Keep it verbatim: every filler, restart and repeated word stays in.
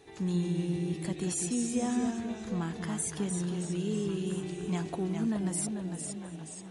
Ny katesizy mahakasika ny hoe ny ankohonana